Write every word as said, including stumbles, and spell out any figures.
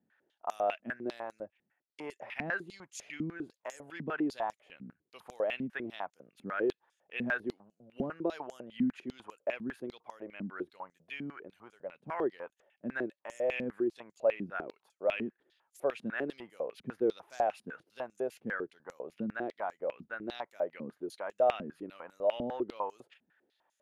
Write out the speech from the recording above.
Uh, and then it has you choose everybody's action before anything happens, right? It has you, one by one, you choose what every single party member is going to do and who they're going to target, and then everything plays out, right? First an enemy goes, because they're the fastest, then this character goes, then that guy goes, then that guy goes, this guy dies, you know, and it all goes.